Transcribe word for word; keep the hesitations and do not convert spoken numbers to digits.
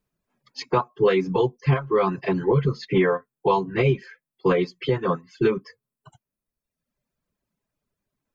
Scott plays both tambron and rotosphere, while Nave plays piano and flute.